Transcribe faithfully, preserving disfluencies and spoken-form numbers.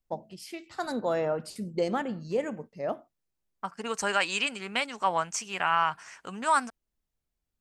먹기 싫다는 거예요. 지금 내 말을 이해를 못해요? 아, 그리고 저희가 일 인 일 메뉴가 원칙이라 음료 한